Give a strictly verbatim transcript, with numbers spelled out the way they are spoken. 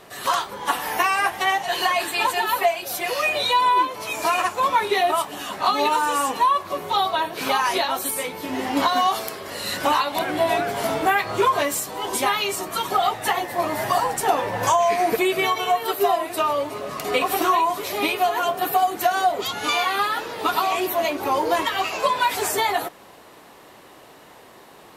Lijs is een feestje. Ja, kom maar, Jut. Oh, je was in slaap gevallen. Ja, ik was een beetje moe. Oh, nou, wat leuk. Maar jongens, volgens ja. mij is het toch wel ook tijd voor een foto. Oh, wie wil er op de foto? Ik vroeg, wie wil er op de foto? Ja. Mag je één voor één komen? Nou, kom maar gezellig.